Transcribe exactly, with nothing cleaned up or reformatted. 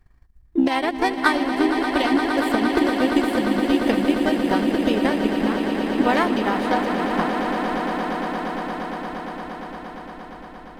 Marathon आयोजन उपरांत बसंत नगर के समुद्री कंढे पर गंद पेड़ा दिखना बड़ा निराशाजनक था।